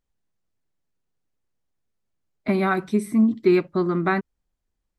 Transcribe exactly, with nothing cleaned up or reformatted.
E, ya kesinlikle yapalım. Ben